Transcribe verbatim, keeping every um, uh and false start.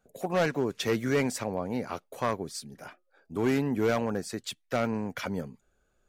코로나십구 재유행 상황이 악화하고 있습니다. 노인 요양원에서의 집단 감염,